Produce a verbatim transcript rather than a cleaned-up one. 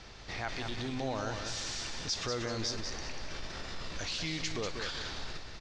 Happy to do more. This program's a huge book.